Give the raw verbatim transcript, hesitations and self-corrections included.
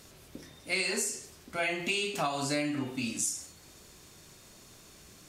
is twenty thousand rupees.